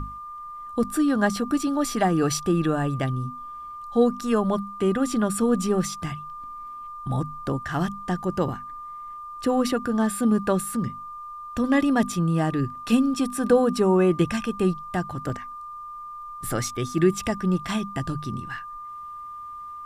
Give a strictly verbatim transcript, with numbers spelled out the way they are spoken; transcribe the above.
おつゆが食事ごしらえをしている間にほうきを持って路地の掃除をしたり、もっと変わったことは朝食が済むとすぐ隣町にある剣術道場へ出かけていったことだ。そして昼近くに帰った時には